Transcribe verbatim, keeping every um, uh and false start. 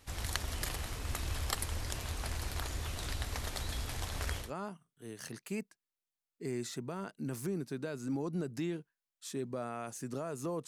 חלקית שבה נבין, אתה יודע, זה מאוד נדיר שבסדרה הזאת